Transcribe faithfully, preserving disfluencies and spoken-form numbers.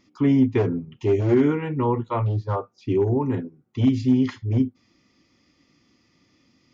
Mitgliedern gehören Organisationen, die sich mit